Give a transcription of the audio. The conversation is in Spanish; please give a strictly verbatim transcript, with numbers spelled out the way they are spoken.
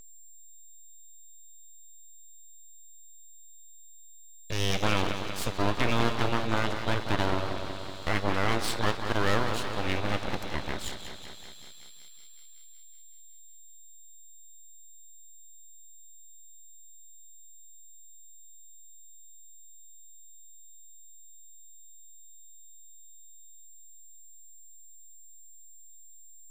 Eh, bueno, supongo que no tomas nada alcohol, pero ¿alguna vez lo has probado o comiendo la tortillas?